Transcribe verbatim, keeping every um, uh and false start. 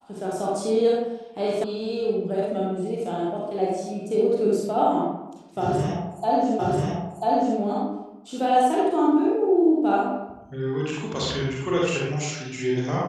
Je préfère sortir, aller faire ou bref, m'amuser, faire n'importe quelle activité autre que le sport. Enfin, salle du moins, salle du moins. Tu vas à la salle toi un peu ou pas? Euh, ouais, du coup, parce que du coup, là, actuellement, je fais du M M A.